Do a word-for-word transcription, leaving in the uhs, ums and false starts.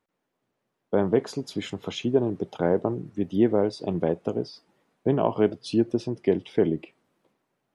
Beim Wechsel zwischen verschiedenen Betreibern wird jeweils ein weiteres, wenn auch reduziertes Entgelt fällig.